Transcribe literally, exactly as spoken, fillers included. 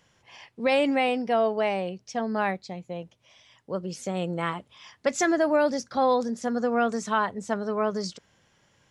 Rain, rain, go away. Till March, I think, we'll be saying that. But some of the world is cold, and some of the world is hot, and some of the world is dry.